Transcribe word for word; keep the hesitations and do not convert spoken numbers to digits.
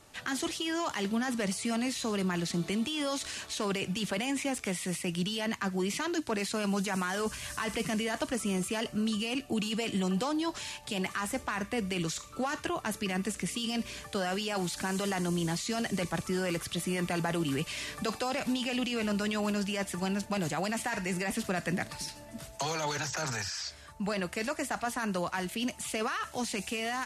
Han surgido algunas versiones sobre malos entendidos, sobre diferencias que se seguirían agudizando, y por eso hemos llamado al precandidato presidencial Miguel Uribe Londoño, quien hace parte de los cuatro aspirantes que siguen todavía buscando la nominación del partido del expresidente Álvaro Uribe. Doctor Miguel Uribe Londoño, buenos días, buenos, bueno, ya buenas tardes, gracias por atendernos. Hola, buenas tardes. Bueno, ¿qué es lo que está pasando? ¿Al fin se va o se queda